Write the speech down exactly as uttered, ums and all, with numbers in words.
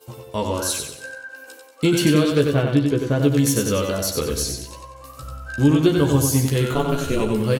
آغاز شد. این تیراژ به تدریج به صد و بیست هزار دستگاه رسید. ورود نخستین پیکان به خیابان‌های